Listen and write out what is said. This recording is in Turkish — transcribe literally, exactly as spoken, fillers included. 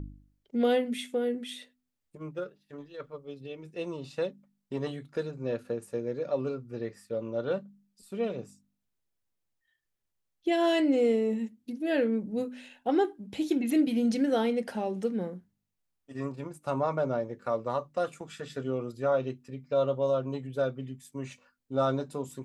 Varmış varmış. Şimdi, şimdi yapabileceğimiz en iyi şey, yine yükleriz N F S'leri, alırız direksiyonları, süreriz. Yani bilmiyorum bu, ama peki bizim bilincimiz aynı kaldı mı? Bilincimiz tamamen aynı kaldı. Hatta çok şaşırıyoruz ya, elektrikli arabalar ne güzel bir lüksmüş. Lanet olsun